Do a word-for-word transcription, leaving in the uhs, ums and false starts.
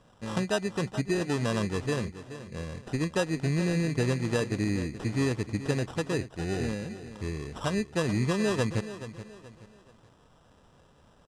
한 가지 좀 기대해볼 만한 것은 예, 지금까지 국민의힘 대선 주자들이 지지에서 뒷전에 쳐져 있고 그 상위권 윤석열 검사